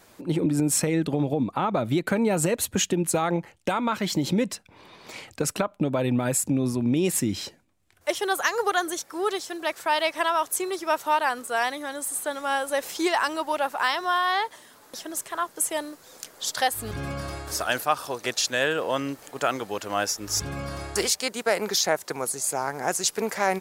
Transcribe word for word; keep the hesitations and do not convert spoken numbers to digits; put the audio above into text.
nicht um diesen Sale drumherum. Aber wir können ja selbstbestimmt sagen, da mache ich nicht mit. Das klappt nur bei den meisten nur so mäßig. Ich finde das Angebot an sich gut. Ich finde Black Friday kann aber auch ziemlich überfordernd sein. Ich meine, es ist dann immer sehr viel Angebot auf einmal. Ich finde, es kann auch ein bisschen stressen. Es ist einfach, geht schnell und gute Angebote meistens. Also ich gehe lieber in Geschäfte, muss ich sagen. Also ich bin kein